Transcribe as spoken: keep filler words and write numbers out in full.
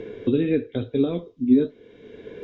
Rodriguez Castelaok gidatua.